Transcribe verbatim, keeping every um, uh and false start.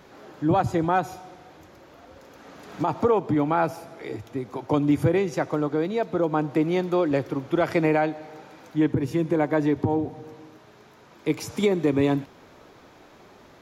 lo hace más, más propio, más este, con, con diferencias con lo que venía, pero manteniendo la estructura general, y el presidente Lacalle Pou extiende mediante